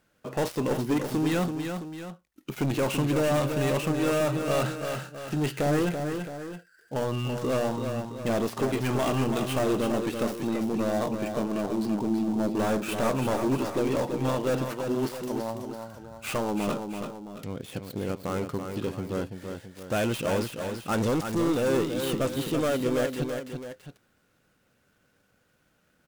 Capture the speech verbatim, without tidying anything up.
Post und auf dem Weg zu mir. Finde ich auch schon wieder, finde ich auch schon wieder äh, ziemlich geil. Und ähm, ja, das gucke ich mir mal an und entscheide dann, ob ich das nehme oder ob ich bei meiner Hosengummi-Nummer bleibe. Startnummer Rot ist, glaube ich, auch immer relativ groß, aber schauen wir mal. Ja, ich habe es mir gerade mal angeguckt, sieht auf jeden Fall stylisch aus. Ansonsten, äh, ich, was ich immer gemerkt habe,